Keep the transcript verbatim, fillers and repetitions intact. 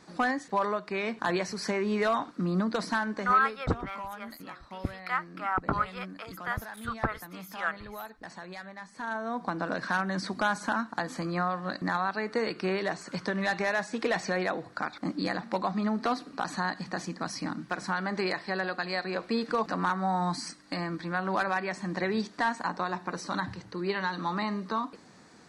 Juez por lo que había sucedido minutos antes no del hecho con la joven que apoye Belén y con otra amiga que también estaba en el lugar. Las había amenazado cuando lo dejaron en su casa al señor Navarrete de que las, esto no iba a quedar así, que las iba a ir a buscar. Y a los pocos minutos pasa esta situación. Personalmente viajé a la localidad de Río Pico, tomamos en primer lugar varias entrevistas a todas las personas que estuvieron al momento.